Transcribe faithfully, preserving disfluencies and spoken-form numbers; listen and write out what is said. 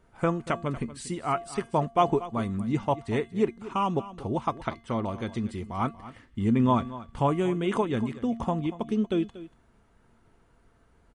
向習近平施壓，釋放包括維吾爾學者伊力哈木土克提在內嘅政治犯。而另外，台裔美國人亦都抗議北京對